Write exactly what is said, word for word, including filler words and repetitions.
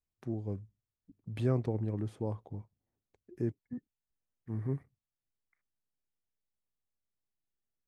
pour euh, bien dormir le soir, quoi. Et puis, mhm.